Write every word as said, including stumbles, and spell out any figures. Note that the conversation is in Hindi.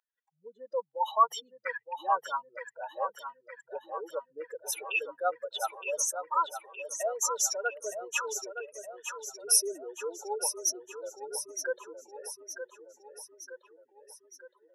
मुझे तो बहुत ही घटिया काम लगता है जब लोग अपने कंस्ट्रक्शन का बचा हुआ सामान ऐसे सड़क पर ही छोड़ देते हैं जिससे लोगों को वहां से गुजरने में दिक्कत होती है।